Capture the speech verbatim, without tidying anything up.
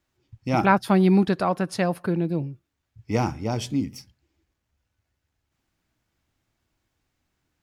Ja. In plaats van je moet het altijd zelf kunnen doen. Ja, juist niet.